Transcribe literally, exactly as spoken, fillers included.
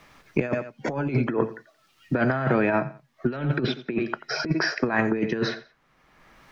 a polyglot, Benaroya learned to speak six languages.